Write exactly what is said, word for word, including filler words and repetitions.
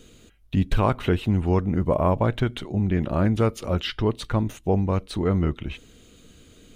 Die Tragflächen wurden überarbeitet, um den Einsatz als Sturzkampfbomber zu ermöglichen.